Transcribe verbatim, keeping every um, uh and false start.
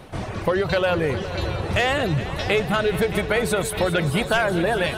for ukulele and eight hundred fifty pesos for the guitar lele.